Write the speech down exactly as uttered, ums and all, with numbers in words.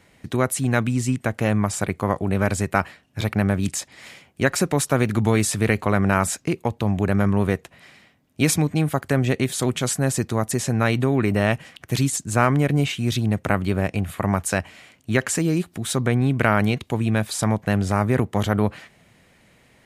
situací nabízí také Masarykova univerzita. Řekneme víc. Jak se postavit k boji s viry kolem nás, i o tom budeme mluvit. Je smutným faktem, že i v současné situaci se najdou lidé, kteří záměrně šíří nepravdivé informace. Jak se jejich působení bránit, povíme v samotném závěru pořadu.